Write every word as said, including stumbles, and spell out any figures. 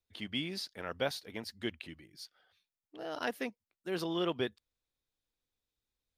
Q Bs and are best against good Q Bs. Well, I think there's a little bit